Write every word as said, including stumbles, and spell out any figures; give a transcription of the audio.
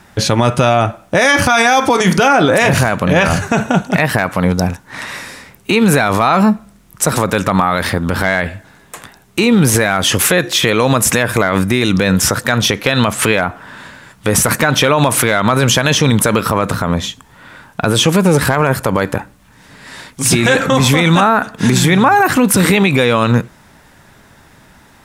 שמעת, איך היה פה נבדל? איך היה פה נבדל? איך היה פה נבדל? אם זה עבר, צריך לבטל את המערכת בחיי. אם זה השופט שלא מצליח להבדיל בין שחקן שכן מפריע ושחקן שלא מפריע, מה זה משנה שהוא נמצא ברחבת החמש? אז השופט הזה חייב ללכת הביתה. כי בשביל מה, בשביל מה אנחנו צריכים היגיון?